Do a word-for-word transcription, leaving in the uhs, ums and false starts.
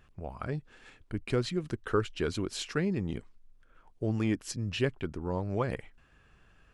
Why? Because you have the cursed Jesuit strain in you, only it's injected the wrong way.